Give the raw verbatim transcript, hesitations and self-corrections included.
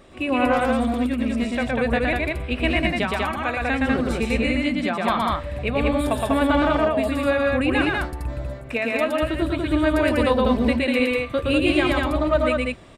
কি ওনারা সমস্ত কিছু বিজনেসটা করে থাকেন। এখানে জামা কালেকশনগুলো ছেলেদের যে জামা এবং সবসময় তো আমরা অফিসিয়াল ভাবে পরি না, ক্যাজুয়াল তো কিছু সময় পরে কোথাও ঘুরতে গেলে, তো এই যে জামাগুলো তোমরা দেখতে